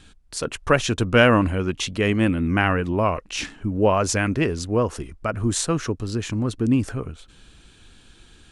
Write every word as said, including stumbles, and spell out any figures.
such pressure to bear on her that she gave in and married Larch, who was and is wealthy, but whose social position was beneath hers.